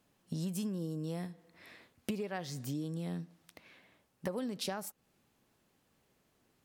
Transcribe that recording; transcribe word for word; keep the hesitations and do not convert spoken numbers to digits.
единение, перерождение. Довольно часто